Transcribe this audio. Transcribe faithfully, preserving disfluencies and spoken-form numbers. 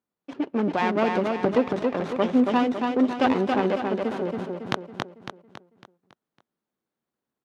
Man dabei das Produkt aus Rechenzeit und der Anzahl der Prozessoren.